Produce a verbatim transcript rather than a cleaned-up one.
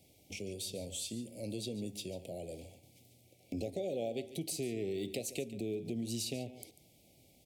C'est aussi un deuxième métier en parallèle. D'accord, alors avec toutes ces casquettes de, de musiciens,